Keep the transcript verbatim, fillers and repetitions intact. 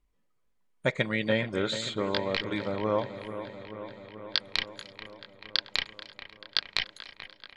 I can rename this, so I believe I will.